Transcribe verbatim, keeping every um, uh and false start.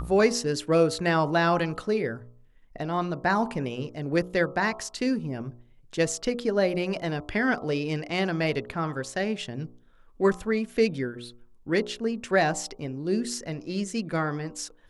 Voices rose now loud and clear, and on the balcony, and with their backs to him, gesticulating and apparently in animated conversation, were three figures, richly dressed in loose and easy garments